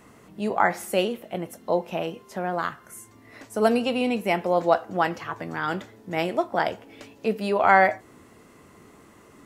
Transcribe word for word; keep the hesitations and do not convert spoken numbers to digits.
You are safe and it's okay to relax. So let me give you an example of what one tapping round may look like. If you are